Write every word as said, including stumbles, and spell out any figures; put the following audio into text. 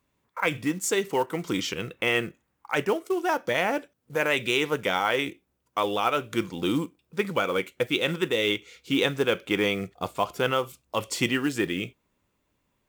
I did say for completion, and I don't feel that bad that I gave a guy a lot of good loot. Think about it. Like, at the end of the day, he ended up getting a fuck ton of, of Titty Rizzitti.